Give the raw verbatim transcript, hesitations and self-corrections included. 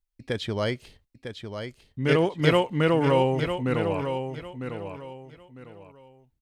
that you like, that you like. Middle, if, middle, if, middle, middle row, middle, middle, middle row, middle, middle row, middle row.